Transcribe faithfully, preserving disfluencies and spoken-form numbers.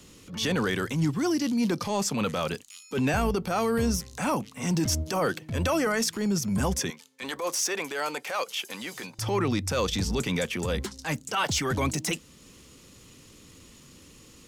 Generator, and you really didn't mean to call someone about it. But now the power is out, and it's dark, and all your ice cream is melting. And you're both sitting there on the couch, and you can totally tell she's looking at you like, I thought you were going to take